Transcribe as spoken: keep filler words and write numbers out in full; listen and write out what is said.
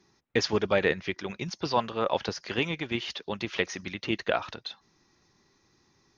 Es wurde bei der Entwicklung insbesondere auf das geringe Gewicht und die Flexibilität geachtet.